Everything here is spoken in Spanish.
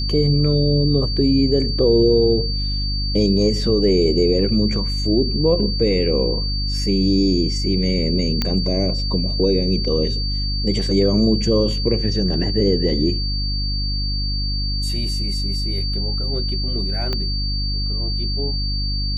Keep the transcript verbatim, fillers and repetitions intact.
que no, no estoy del todo en eso de, de ver mucho fútbol, pero sí, sí me, me encanta cómo juegan y todo eso. De hecho, se llevan muchos profesionales de, de allí. Sí, sí, sí, sí, es que Boca es un equipo muy grande. Boca es un equipo